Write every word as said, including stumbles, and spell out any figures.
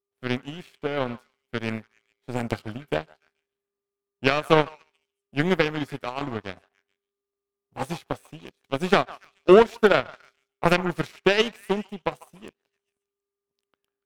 für ihn einstehen und für ihn schlussendlich leiden. Ja, also, Jünger wollen wir uns heute anschauen. Was ist passiert? Was ist an Ostern, an dem Auferstehungssonntag passiert?